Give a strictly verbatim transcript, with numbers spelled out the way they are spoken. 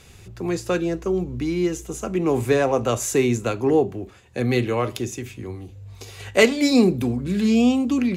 Uma historinha tão besta, sabe, novela das seis da Globo? É melhor que esse filme. É lindo, lindo, lindo.